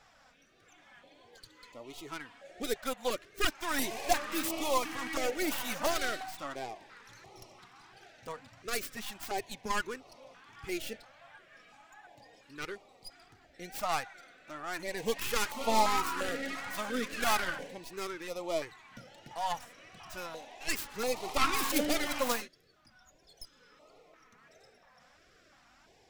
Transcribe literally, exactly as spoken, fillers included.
Darwishi Hunter with a good look for three. That is good from Darwishi Hunter. Start out. Thornton, nice dish inside. Ibarguen, patient. Nutter, inside. The right-handed hook shot falls. Tariq Nutter. Comes Nutter the other way. Off to nice play for Darwishi Hunter with the lane.